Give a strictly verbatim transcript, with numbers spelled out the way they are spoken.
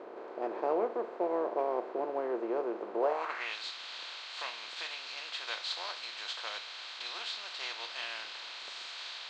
And however far off one way or the other the blade is from fitting into that slot you just cut, you loosen the table and